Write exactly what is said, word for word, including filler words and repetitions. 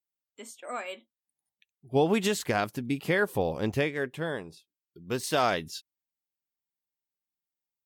destroyed. Well, we just have to be careful and take our turns. Besides,